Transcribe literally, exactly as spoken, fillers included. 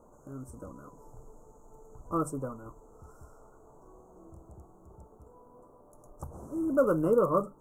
I honestly don't know. Honestly don't know. What do you think about the NATO hub?